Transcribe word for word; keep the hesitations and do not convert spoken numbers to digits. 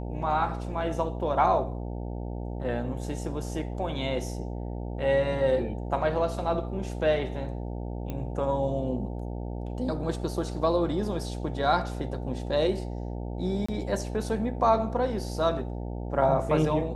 uma arte mais autoral, é, não sei se você conhece, é, tá mais relacionado com os pés, né? Então, tem algumas pessoas que valorizam esse tipo de arte feita com os pés e essas pessoas me pagam para isso, sabe? Para fazer um,